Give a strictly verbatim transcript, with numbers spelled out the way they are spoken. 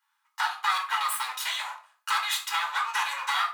ತರ್ಪಾಂಗಳ ಸಂಖ್ಯೆಯು ಕನಿಷ್ಠ ಒಂದರಿಂದ